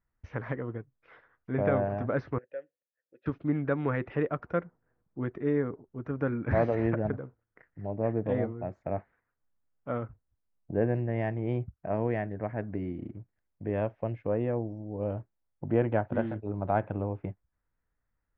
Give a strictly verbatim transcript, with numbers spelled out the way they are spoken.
عشان حاجه بجد، اللي انت ما ف بتبقاش مهتم وتشوف مين دمه هيتحرق اكتر، وت ايه وتفضل اقعد اغيظ في انا. دم. الموضوع بيبقى ممتع ايوه. الصراحة. اه. زائد ان يعني ايه اهو، يعني الواحد بي بيهفن شوية و... وبيرجع في الاخر امم. للمدعكة اللي هو فيها.